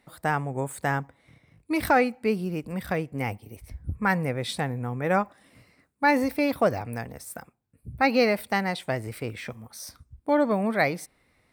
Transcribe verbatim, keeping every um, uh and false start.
گفتم و گفتم میخواهید بگیرید، میخواهید نگیرید. من نوشتن نامه را وظیفه خودم دانستم و گرفتنش وظیفه شماست. برو به اون رئیس